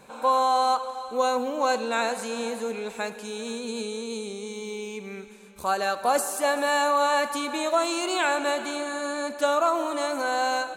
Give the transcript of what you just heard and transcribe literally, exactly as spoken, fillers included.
وهو العزيز الحكيم خلق السماوات بغير عمد ترونها